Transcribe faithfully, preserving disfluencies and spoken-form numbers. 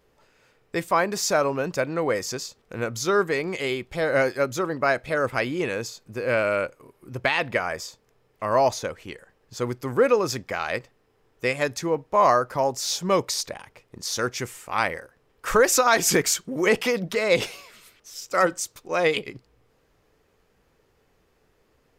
They find a settlement at an oasis, and observing a pair, uh, observing by a pair of hyenas, the, uh, the bad guys are also here. So with the riddle as a guide, they head to a bar called Smokestack in search of fire. Chris Isaak's wicked game starts playing.